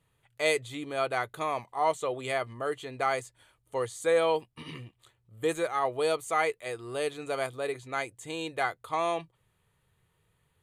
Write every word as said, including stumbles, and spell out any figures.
at gmail dot com. Also, we have merchandise for sale. Visit our website at legends of athletics nineteen dot com.